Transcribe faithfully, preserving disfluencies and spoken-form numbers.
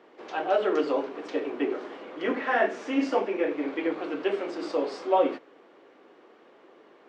And as a result, it's getting bigger. You can't see something getting bigger because the difference is so slight.